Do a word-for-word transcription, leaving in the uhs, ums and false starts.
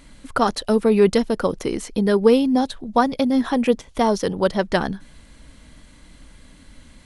You've got over your difficulties in a way not one in a hundred thousand would have done.